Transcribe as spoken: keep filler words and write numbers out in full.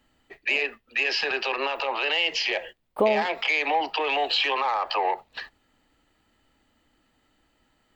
di, di essere tornato a Venezia Con... e anche molto emozionato.